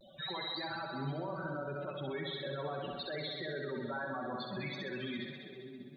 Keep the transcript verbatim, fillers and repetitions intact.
kort ja, morgen naar de tatoeïst en dan laat je twee sterren erop bij, maar want drie sterren doe je